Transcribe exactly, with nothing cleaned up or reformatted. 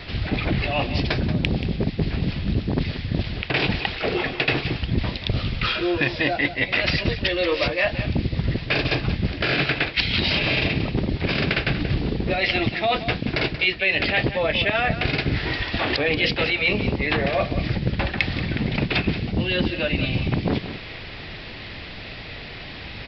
Just slip me a little bugger. Guy's little cod, he's been attacked by a shark. We only just got him in, he's alright. What else we got in here?